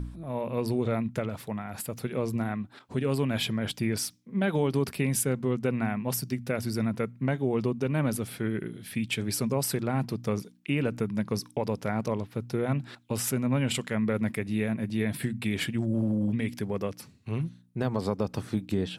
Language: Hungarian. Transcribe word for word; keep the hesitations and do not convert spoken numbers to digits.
az órán telefonálsz, tehát hogy az nem, hogy azon es em est írsz, megoldott kényszerből, de nem, azt, hogy diktálsz üzenetet, megoldott, de nem ez a fő feature, viszont az, hogy látod az életednek az adatát alapvetően, az szerintem nagyon sok embernek egy ilyen, egy ilyen függés, hogy ú, még több adat. Hm? Nem az adat a függés,